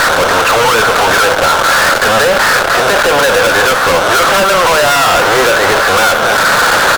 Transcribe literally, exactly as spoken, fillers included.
종로에서 보기로 했다. 근데 진짜 때문에 내가 늦었어. 이렇게 하는 거야 이해가 되겠지만